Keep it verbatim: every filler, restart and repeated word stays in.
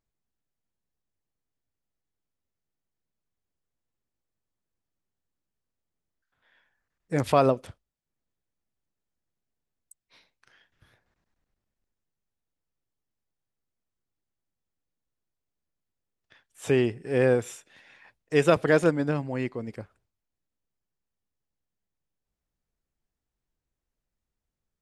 En Fallout. Sí, es, esa frase al menos es muy icónica.